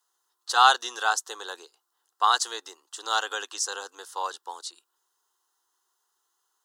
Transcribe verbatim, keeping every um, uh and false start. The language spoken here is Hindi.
चार दिन रास्ते में लगे। पांचवें दिन चुनारगढ़ की सरहद में फौज पहुंची।